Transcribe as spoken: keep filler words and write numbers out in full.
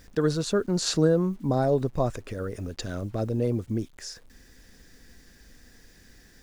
There is a certain slim, mild apothecary in the town by the name of Meeks.